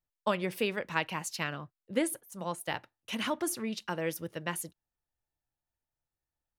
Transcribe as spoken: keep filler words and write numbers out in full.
on your favorite podcast channel. This small step can help us reach others with the message